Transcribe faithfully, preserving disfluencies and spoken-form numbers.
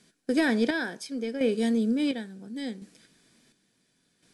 그게 아니라 지금 내가 얘기하는 인맥이라는 거는